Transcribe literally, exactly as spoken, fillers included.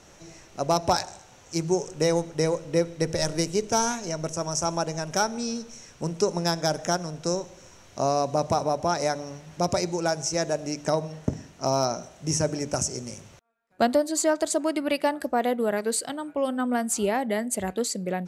Bapak Ibu D P R D kita yang bersama-sama dengan kami untuk menganggarkan untuk bapak-bapak uh, yang Bapak Ibu lansia dan di kaum uh, disabilitas ini. Bantuan sosial tersebut diberikan kepada dua ratus enam puluh enam lansia dan seratus sembilan